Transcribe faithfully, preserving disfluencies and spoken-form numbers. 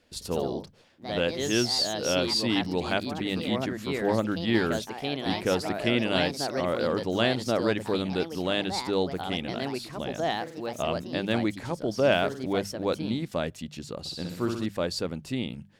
is told that his uh, seed will have to be in Egypt for four hundred years because the Canaanites are, or the land's not ready for them, that the land is still the Canaanites' land. Um, and then we couple that with what Nephi teaches us in First Nephi seventeen.